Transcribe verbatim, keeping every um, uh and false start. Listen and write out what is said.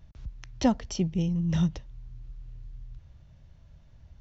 так тебе и надо